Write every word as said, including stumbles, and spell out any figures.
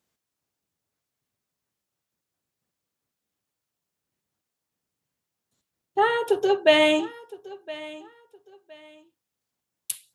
Tá tudo bem. Tá tudo bem. Tá tudo bem.